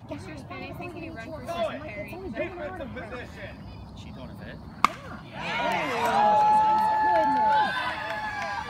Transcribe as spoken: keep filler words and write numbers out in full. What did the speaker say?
Mister Spinny said, can you run for secretary? Defensive position. She throwing a fit? Yeah. yeah. Oh,